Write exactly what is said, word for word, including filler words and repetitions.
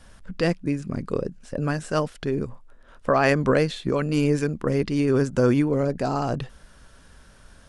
Protect these, my goods, and myself too, for I embrace your knees and pray to you as though you were a god.